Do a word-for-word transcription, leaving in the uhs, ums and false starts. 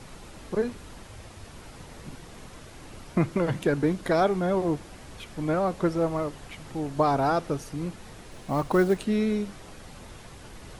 Oi? Que é bem caro, né? O, tipo, não é uma coisa ma- tipo, barata assim. É uma coisa que